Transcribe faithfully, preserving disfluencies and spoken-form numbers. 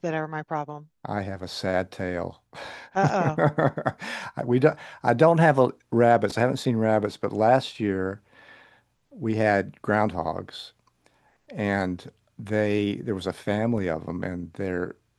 that are my problem? I have a sad tale. Uh-oh. We don't, I don't have a, rabbits. I haven't seen rabbits, but last year we had groundhogs and they, there was a family of them and they're,